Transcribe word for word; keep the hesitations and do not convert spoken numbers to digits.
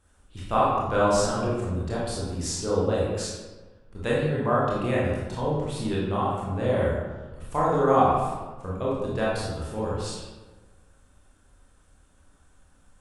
He thought the bell sounded from the depths of these still lakes, but then he remarked again that the tone proceeded not from there, but farther off, from out the depths of the forest.